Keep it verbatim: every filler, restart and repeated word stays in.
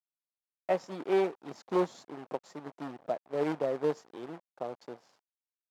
S E A is close in proximity but very diverse in cultures